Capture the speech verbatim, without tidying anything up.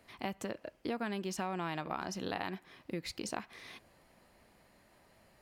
Että jokainen kisa on aina vaan silleen yksi kisa.